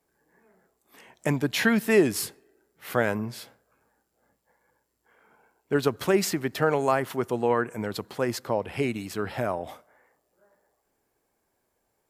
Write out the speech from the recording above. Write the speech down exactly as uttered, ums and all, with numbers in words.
And the truth is, friends, there's a place of eternal life with the Lord, and there's a place called Hades or hell.